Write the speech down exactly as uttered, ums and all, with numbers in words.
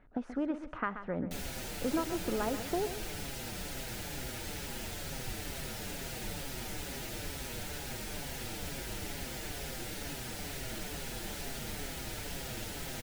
My sweetest Catherine, is not this delightful?